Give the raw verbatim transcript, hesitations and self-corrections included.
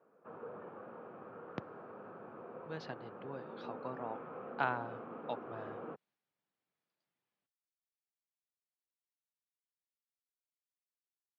เมื่อฉันเห็นด้วยเขาก็ร้องอาออกมา